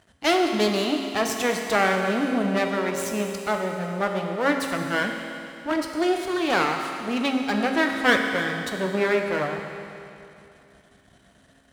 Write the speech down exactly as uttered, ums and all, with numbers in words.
And Minnie, Esther's darling, who never received other than loving words from her, went gleefully off, leaving another heartburn to the weary girl.